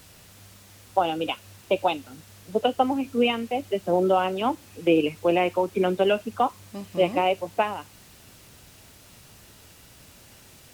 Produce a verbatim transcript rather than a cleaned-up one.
Bueno, mira, te cuento. Nosotros somos estudiantes de segundo año de la Escuela de Coaching Ontológico uh-huh. de acá de Posadas.